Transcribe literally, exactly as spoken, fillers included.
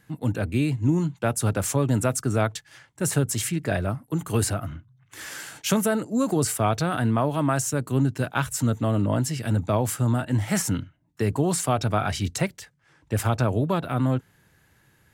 Und A G, nun, dazu hat er folgenden Satz gesagt: Das hört sich viel geiler und größer an. Schon sein Urgroßvater, ein Maurermeister, gründete achtzehnhundertneunundneunzig eine Baufirma in Hessen. Der Großvater war Architekt, der Vater Robert Arnold